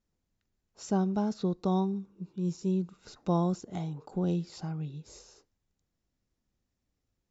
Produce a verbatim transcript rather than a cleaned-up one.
Sambal Sotong Balls and Kueh